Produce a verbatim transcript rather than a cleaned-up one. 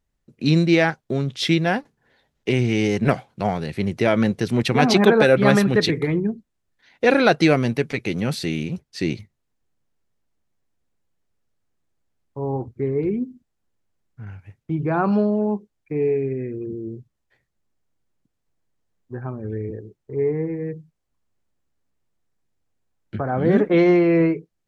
India, un China. Eh, no, no, definitivamente es mucho más Bueno, es chico, pero no es muy relativamente chico. pequeño. Es relativamente pequeño, sí, sí. Ok. A ver. Digamos que, déjame ver. eh, para Ujú. ver, eh,